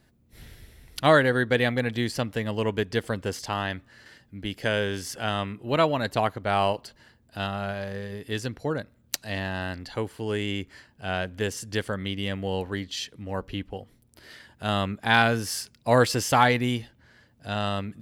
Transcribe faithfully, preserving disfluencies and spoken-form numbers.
All right, everybody, I'm going to do something a little bit different this time because um, what I want to talk about uh, is important, and hopefully uh, this different medium will reach more people. Um, as our society um,